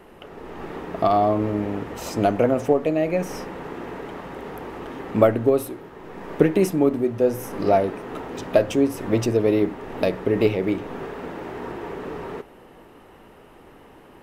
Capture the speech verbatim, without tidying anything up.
um, Snapdragon fourteen, I guess, but goes pretty smooth with this like TouchWiz, which is a very like pretty heavy.